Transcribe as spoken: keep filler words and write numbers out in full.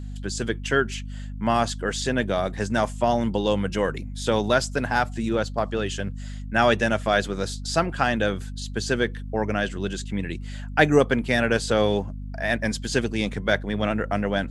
specific church, mosque, or synagogue has now fallen below majority. So less than half the U S population now identifies with a, some kind of specific organized religious community. I grew up in Canada, so and, and specifically in Quebec, and we went under underwent